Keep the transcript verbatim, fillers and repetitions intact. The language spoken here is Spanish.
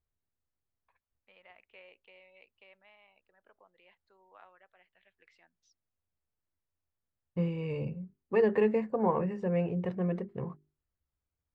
Mira, ¿qué, qué, qué me, qué me propondrías tú ahora para estas reflexiones? Eh, bueno, creo que es como a veces también internamente tenemos